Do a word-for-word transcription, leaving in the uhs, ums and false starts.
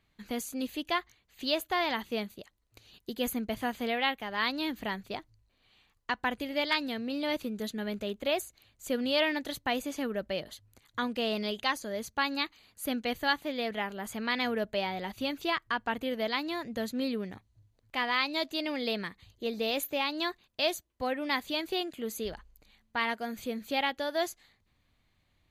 significa fiesta de la ciencia, y que se empezó a celebrar cada año en Francia. A partir del año mil novecientos noventa y tres se unieron otros países europeos, aunque en el caso de España se empezó a celebrar la Semana Europea de la Ciencia a partir del año dos mil uno. Cada año tiene un lema, y el de este año es Por una ciencia inclusiva, para concienciar a todos